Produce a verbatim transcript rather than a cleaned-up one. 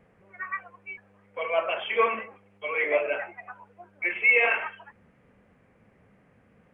por la pasión, por la igualdad. Decía